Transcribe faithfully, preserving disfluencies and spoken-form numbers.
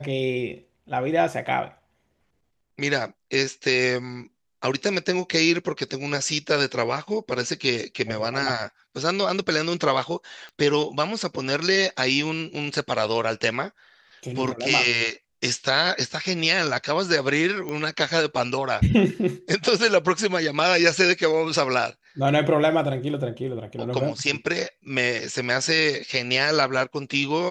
que la vida se acabe. Mira, este, mm, ahorita me tengo que ir porque tengo una cita de trabajo. Parece que, que me van a, pues ando, ando peleando un trabajo, pero vamos a ponerle ahí un, un separador al tema Sin problema. porque está, está genial. Acabas de abrir una caja de Pandora. Entonces la próxima llamada ya sé de qué vamos a hablar. No, no hay problema, tranquilo, tranquilo, tranquilo. O Nos como vemos. siempre, me, se me hace genial hablar contigo